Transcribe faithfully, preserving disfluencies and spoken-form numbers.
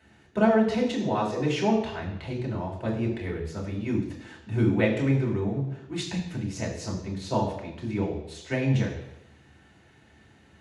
But our attention was in a short time taken off by the appearance of a youth, who, entering the room, respectfully said something softly to the old stranger.